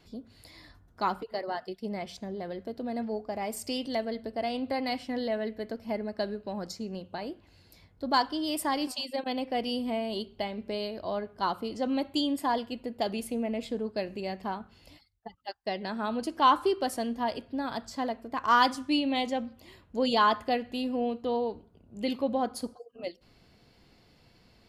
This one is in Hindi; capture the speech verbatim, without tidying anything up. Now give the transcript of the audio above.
थी, काफ़ी करवाती थी नेशनल लेवल पे, तो मैंने वो कराए, स्टेट लेवल पे कराए, इंटरनेशनल लेवल पे तो खैर मैं कभी पहुंच ही नहीं पाई। तो बाकी ये सारी चीज़ें मैंने करी हैं एक टाइम पे, और काफ़ी, जब मैं तीन साल की थी तभी से मैंने शुरू कर दिया था कथक करना। हाँ, मुझे काफ़ी पसंद था, इतना अच्छा लगता था। आज भी मैं जब वो याद करती हूँ तो दिल को बहुत सुकून मिलता